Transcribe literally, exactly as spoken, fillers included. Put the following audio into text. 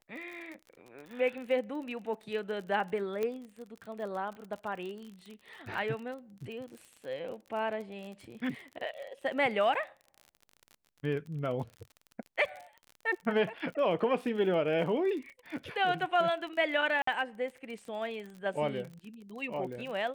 Meio que me fez dormir um pouquinho da, da beleza do candelabro da parede. Aí eu, meu Deus do céu, para, gente. É, melhora? Me... Não. Não, como assim melhora? É ruim? Então, eu tô falando melhora as descrições, assim, olha, diminui um olha, pouquinho ela.